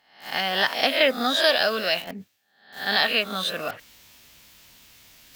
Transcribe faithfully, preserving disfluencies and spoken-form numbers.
آه لا، اخر اتناشر اول واحد. انا اخر اتناشر بقى.